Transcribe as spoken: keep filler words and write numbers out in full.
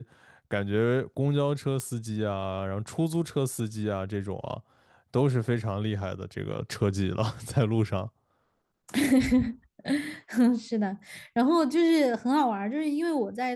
感觉公交车司机啊，然后出租车司机啊这种啊，都是非常厉害的这个车技了，在路上。是的，然后就是很好玩儿，就是因为我在